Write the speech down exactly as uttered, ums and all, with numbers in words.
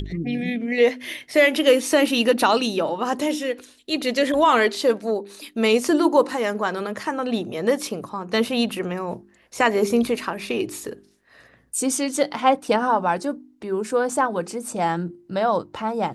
嗯虽然这个算是一个找理由吧，但是一直就是望而却步。每一次路过攀岩馆都能看到里面的情况，但是一直没有下决心去尝试一次。其实这还挺好玩儿就比如说像我之前没有攀岩。